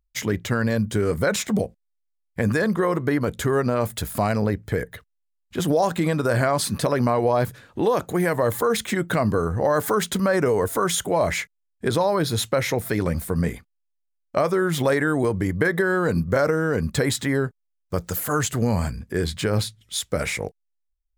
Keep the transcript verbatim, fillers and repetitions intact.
actually turn into a vegetable and then grow to be mature enough to finally pick. Just walking into the house and telling my wife, look, we have our first cucumber or our first tomato or first squash is always a special feeling for me. Others later will be bigger and better and tastier, but the first one is just special.